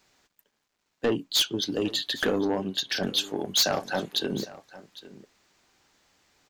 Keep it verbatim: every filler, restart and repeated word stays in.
Bates was later to go on to transform Southampton.